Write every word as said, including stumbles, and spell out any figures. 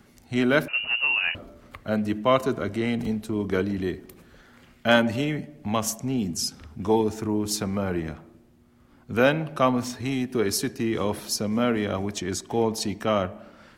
he left and departed again into Galilee, and he must needs go through Samaria. Then cometh he to a city of Samaria, which is called Sychar,